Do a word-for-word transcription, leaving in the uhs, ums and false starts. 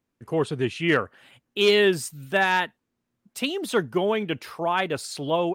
the course of this year is that teams are going to try to slow